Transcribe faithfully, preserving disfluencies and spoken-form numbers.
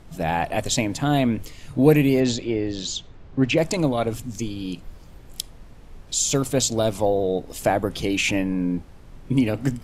that at the same time, what it is is rejecting a lot of the surface level fabrication, you know,